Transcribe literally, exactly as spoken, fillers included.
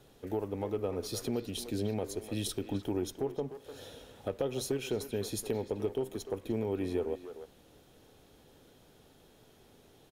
города Магадана систематически заниматься физической культурой и спортом, а также совершенствование системы подготовки спортивного резерва.